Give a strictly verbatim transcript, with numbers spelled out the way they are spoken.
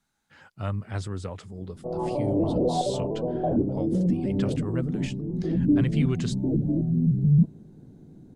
Um, as a result of all the, the fumes and soot of the Industrial Revolution. And if you were just